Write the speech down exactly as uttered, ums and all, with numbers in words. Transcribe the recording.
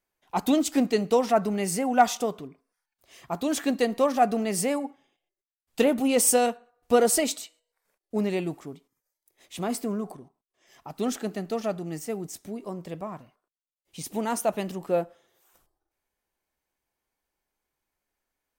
Atunci când te întorci la Dumnezeu, lași totul. Atunci când te întorci la Dumnezeu, trebuie să părăsești unele lucruri. Și mai este un lucru. Atunci când te întorci la Dumnezeu, îți pui o întrebare. Și spun asta pentru că